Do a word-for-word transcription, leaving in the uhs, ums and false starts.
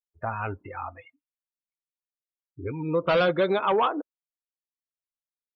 Tahan ti amin. Yun no talaga nga awan.